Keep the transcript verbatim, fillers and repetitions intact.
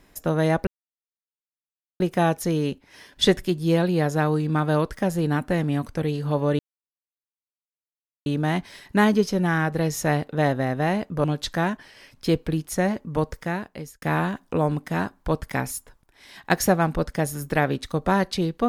podcastovej aplikácii. Všetky diely a zaujímavé odkazy na témy, o ktorých hovoríme, nájdete na adrese w w w bodka teplice bodka es ká lomka podcast. Ak sa vám podcast Zdravíčko páči,